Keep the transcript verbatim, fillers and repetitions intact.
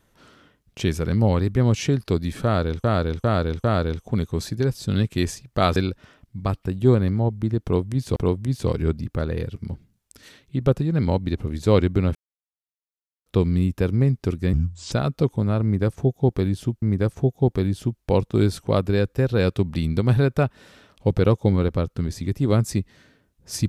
Cesare Mori, abbiamo scelto di fare, fare, fare, fare alcune considerazioni che si basano sul battaglione mobile provviso, provvisorio di Palermo. Il battaglione mobile provvisorio ebbe una militarmente organizzato con armi da fuoco per il, da fuoco per il supporto delle squadre a terra e autoblindo, ma in realtà operò come un reparto investigativo, anzi si